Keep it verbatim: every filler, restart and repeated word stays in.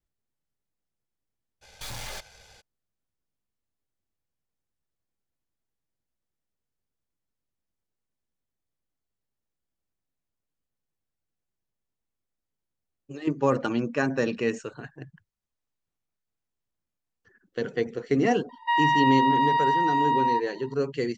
No importa, me encanta el queso. Perfecto, genial. Y sí, me, me, me parece una muy buena idea. Yo creo que he visto